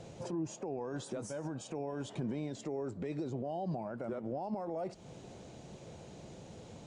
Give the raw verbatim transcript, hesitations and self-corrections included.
through stores, through yes. beverage stores, convenience stores, big as Walmart. I yep. mean, Walmart likes